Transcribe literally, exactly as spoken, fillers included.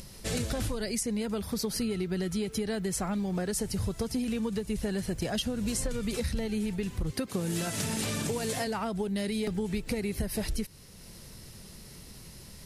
إيقاف رئيس النيابة الخصوصية لبلدية رادس عن ممارسة خطته لمدة ثلاثة أشهر بسبب إخلاله بالبروتوكول. والألعاب النارية بكارثة في احتفال